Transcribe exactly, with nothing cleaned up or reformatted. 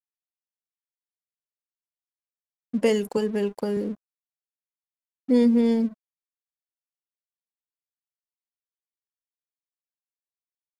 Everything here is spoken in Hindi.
बिल्कुल, बिल्कुल। हुँ, हुँ।